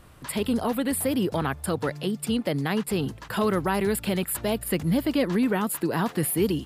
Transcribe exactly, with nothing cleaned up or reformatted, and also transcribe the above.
taking over the city on October eighteenth and nineteenth. Coda riders can expect significant reroutes throughout the city.